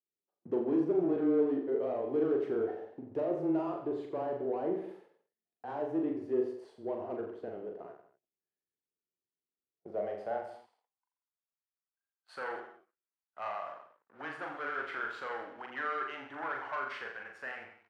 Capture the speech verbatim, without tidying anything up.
The wisdom literally, uh, literature does not describe life as it exists one hundred percent of the time. Does that make sense? So, uh, wisdom literature, so when you're enduring hardship and it's saying,